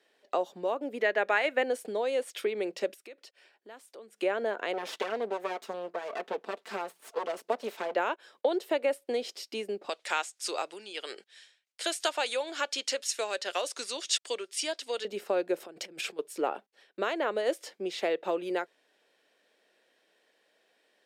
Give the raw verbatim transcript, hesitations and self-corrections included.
Auch morgen wieder dabei, wenn es neue Streaming-Tipps gibt. Lasst uns gerne eine Sternebewertung bei Apple Podcasts oder Spotify da und vergesst nicht, diesen Podcast zu abonnieren. Christopher Jung hat die Tipps für heute rausgesucht. Produziert wurde die Folge von Tim Schmutzler. Mein Name ist Michelle Paulina.